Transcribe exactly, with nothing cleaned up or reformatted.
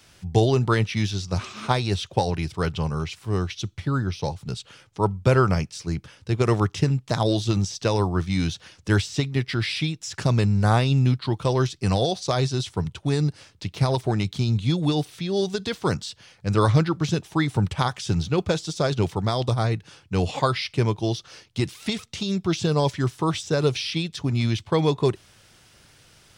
Boll and Branch uses the highest quality threads on earth for superior softness, for a better night's sleep. They've got over ten thousand stellar reviews. Their signature sheets come in nine neutral colors in all sizes from twin to California King. You will feel the difference. And they're one hundred percent free from toxins, no pesticides, no formaldehyde, no harsh chemicals. Get fifteen percent off your first set of sheets when you use promo code